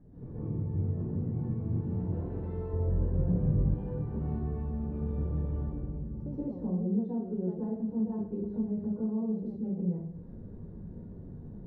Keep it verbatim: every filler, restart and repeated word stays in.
Het is gewoon weer zo, dus blijven vandaag dicht vanwege coronabesmettingen.